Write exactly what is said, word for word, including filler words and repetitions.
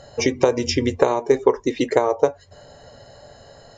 città di Civitate fortificata